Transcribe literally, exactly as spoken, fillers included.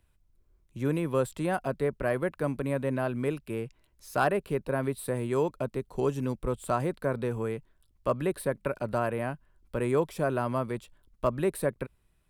ਯੂਨੀਵਰਸਿਟੀਆਂ ਅਤੇ ਪ੍ਰਾਈਵੇਟ ਕੰਪਨੀਆਂ ਦੇ ਨਾਲ ਮਿਲ ਕੇ ਸਾਰੇ ਖੇਤਰਾਂ ਵਿੱਚ ਸਹਿਯੋਗ ਅਤੇ ਖੋਜ ਨੂੰ ਪ੍ਰੋਤਸਾਹਿਤ ਕਰਦੇ ਹੋਏ ਪਬਲਿਕ ਸੈਕਟਰ ਅਦਾਰਿਆਂ, ਪ੍ਰਯੋਗਸ਼ਾਲਾਵਾਂ ਵਿੱਚ ਪਬਲਿਕ ਸੈਕਟਰ